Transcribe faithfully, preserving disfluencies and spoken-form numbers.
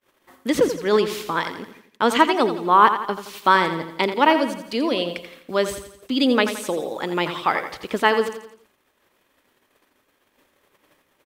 this is really fun. I was having a lot of fun, and what I was doing was feeding my soul and my heart, because I was